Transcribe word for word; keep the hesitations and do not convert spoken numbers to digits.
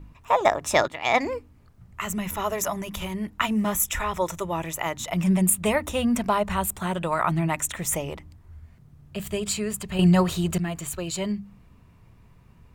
Hello, children. As my father's only kin, I must travel to the water's edge and convince their king to bypass Platador on their next crusade. If they choose to pay no heed to my dissuasion,